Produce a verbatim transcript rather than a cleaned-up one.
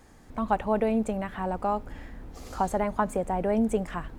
ต้องขอโทษด้วยจริงๆนะคะแล้วก็ขอแสดงความเสียใจด้วยจริงๆค่ะ